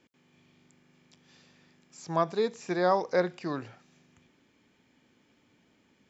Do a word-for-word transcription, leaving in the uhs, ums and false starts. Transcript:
смотреть сериал эркюль